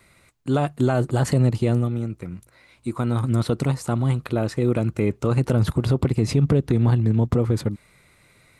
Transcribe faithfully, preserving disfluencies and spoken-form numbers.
La- la- las energías no mienten. Y cuando nosotros estamos en clase durante todo ese transcurso, porque siempre tuvimos el mismo profesor,